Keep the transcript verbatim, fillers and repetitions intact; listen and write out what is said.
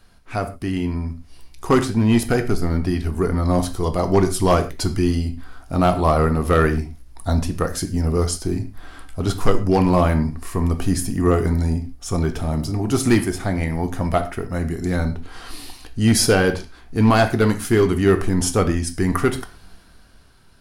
have been quoted in the newspapers and indeed have written an article about what it's like to be an outlier in a very anti-Brexit university. I'll just quote one line from the piece that you wrote in the Sunday Times, and we'll just leave this hanging and we'll come back to it maybe at the end. You said, "In my academic field of European studies, being critical